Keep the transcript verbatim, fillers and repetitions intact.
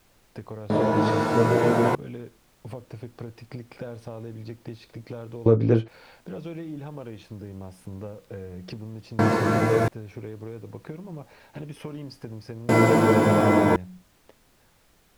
dekorasyon için böyle ufak tefek pratiklikler sağlayabilecek değişiklikler de olabilir. Biraz öyle ilham arayışındayım aslında ee, ki bunun için de şuraya buraya da bakıyorum ama hani bir sorayım istedim senin.